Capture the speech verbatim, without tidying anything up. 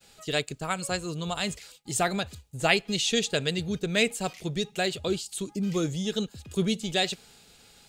direkt getan. Das heißt also Nummer eins, ich sage mal, seid nicht schüchtern. Wenn ihr gute Mates habt, probiert gleich euch zu involvieren, probiert die gleich